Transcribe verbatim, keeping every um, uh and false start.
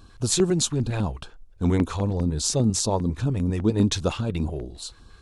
The servants went out, and when Connell and his sons saw them coming, they went into the hiding holes.